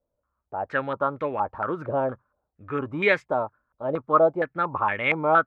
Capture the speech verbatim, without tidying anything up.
ताच्या मतान तो वाठारूच घाण, गर्दीय आसता आनी परत येतना भाडेंय मेळत